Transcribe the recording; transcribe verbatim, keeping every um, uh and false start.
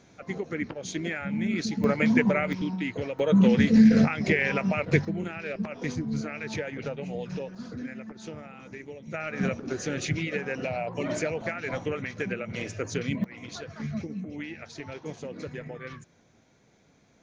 per i prossimi anni, sicuramente bravi tutti i collaboratori, anche la parte comunale, la parte istituzionale ci ha aiutato molto nella persona dei volontari della protezione civile, della polizia locale e naturalmente dell'amministrazione in primis, con cui assieme al consorzio abbiamo realizzato